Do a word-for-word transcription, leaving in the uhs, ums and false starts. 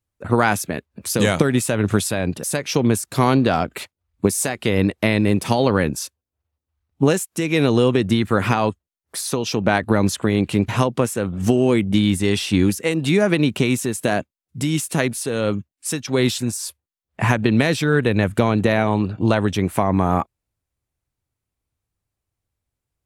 harassment. So yeah. thirty-seven percent. Sexual misconduct was second, and intolerance. Let's dig in a little bit deeper how social background screening can help us avoid these issues. And do you have any cases that these types of situations have been measured and have gone down leveraging F A M A?